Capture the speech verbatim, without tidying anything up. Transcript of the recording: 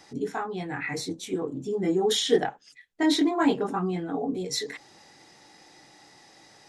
一方面呢还是具有一定的优势的，但是另外一个方面呢，我们也是看